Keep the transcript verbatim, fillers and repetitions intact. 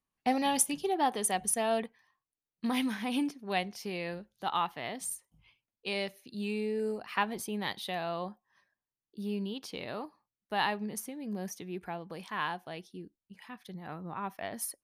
And when I was thinking about this episode, my mind went to The Office. If you haven't seen that show, you need to, but I'm assuming most of you probably have, like, you you have to know The Office.